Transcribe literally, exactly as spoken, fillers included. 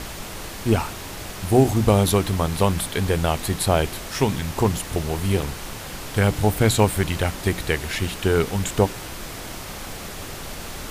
Ja, worüber sollte man sonst in der Nazizeit schon in Kunst promovieren? Der Professor für Didaktik der Geschichte und Dok